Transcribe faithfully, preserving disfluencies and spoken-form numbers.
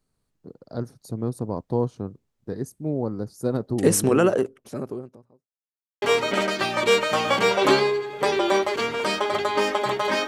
ألف وتسعمية وسبعتاشر ده اسمه ولا في سنته ولا اسمه، لا ايه؟ لا سنة طويلة انت هتهزر.